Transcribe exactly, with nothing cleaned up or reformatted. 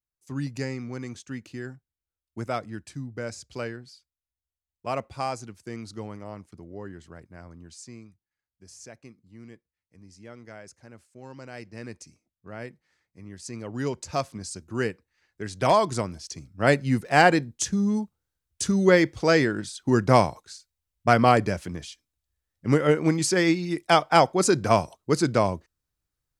three-game winning streak here without your two best players. A lot of positive things going on for the Warriors right now, and you're seeing the second unit and these young guys kind of form an identity, right? And you're seeing a real toughness, a grit. There's dogs on this team, right? You've added two two-way players who are dogs, by my definition. And when you say, Alk, what's a dog? What's a dog?